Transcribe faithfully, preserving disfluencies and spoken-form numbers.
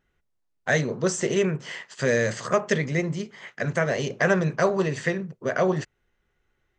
ايوه بص ايه، في في خط رجلين دي، انا بتاع ده ايه، انا من اول الفيلم، اول